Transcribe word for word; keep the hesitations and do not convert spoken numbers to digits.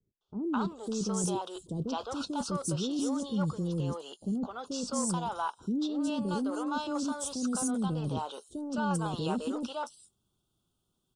暗の地層である蛇毒多層と非常によく似ており、この地層からは近縁の泥米を産出科の種であるザーガンやベロキラ